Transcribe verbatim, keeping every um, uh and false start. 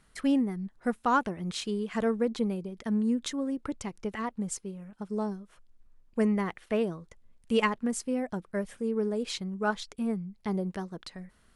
Between them, her father and she had originated a mutually protective atmosphere of love. When that failed, the atmosphere of earthly relation rushed in and enveloped her.